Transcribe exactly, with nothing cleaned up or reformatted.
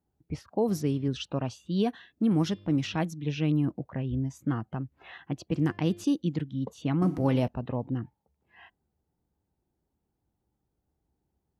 Песков заявил, что Россия не может помешать сближению Украины с НАТО. А теперь на эти и другие темы более подробно.